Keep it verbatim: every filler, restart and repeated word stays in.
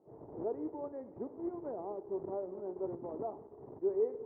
गरीबों ने झुग्गियों में हाथ उठाए हुए अंदर बोला, जो एक